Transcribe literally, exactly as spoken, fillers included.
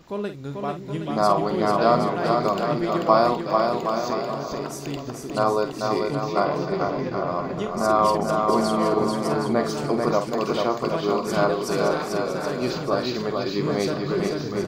Có lệnh ngừng bắn nhưng now we have done done the file file now let's see now when you next open up Photoshop it will have the use flash image that you made you made